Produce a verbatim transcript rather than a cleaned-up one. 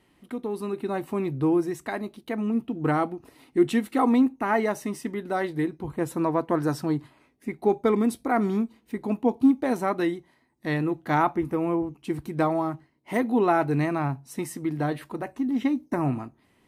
que eu estou usando aqui no iPhone doze, esse carinha aqui que é muito brabo. Eu tive que aumentar aí a sensibilidade dele, porque essa nova atualização aí ficou, pelo menos para mim, ficou um pouquinho pesado aí é, no capa, então eu tive que dar uma regulada, né, na sensibilidade, ficou daquele jeitão, mano.